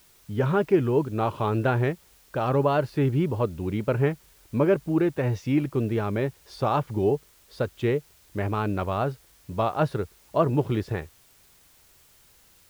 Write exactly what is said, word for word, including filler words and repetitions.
یہاں کے لوگ ناخواندہ ہیں، کاروبار سے بھی بہت دوری پر ہیں، مگر پورے تحصیل کندیا میں صاف گو، سچے، مہمان نواز، با اثر اور مخلص ہیں۔